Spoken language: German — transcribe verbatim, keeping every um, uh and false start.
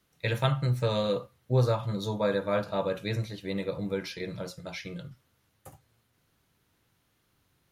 Elefanten verursachen so bei der Waldarbeit wesentlich weniger Umweltschäden als Maschinen.